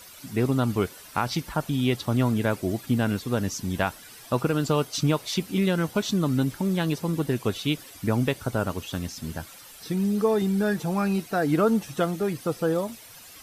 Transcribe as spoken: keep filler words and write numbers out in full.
내로남불 아시타비의 전형이라고 비난을 쏟아냈습니다. 어, 그러면서 징역 십일 년을 훨씬 넘는 형량이 선고될 것이 명백하다라고 주장했습니다. 증거인멸 정황이 있다, 이런 주장도 있었어요?